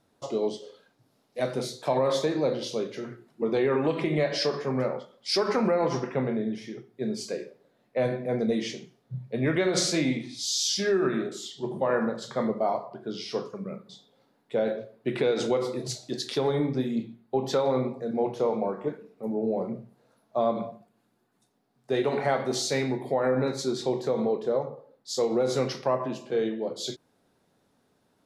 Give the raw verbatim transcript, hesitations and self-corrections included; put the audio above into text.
bills at the Colorado State Legislature where they are looking at short-term rentals. Short-term rentals are becoming an issue in the state and, and the nation. And you're going to see serious requirements come about because of short-term rentals, okay? Because what's, it's, it's killing the hotel and, and motel market, number one. Um, they don't have the same requirements as hotel motel. So residential properties pay, what, six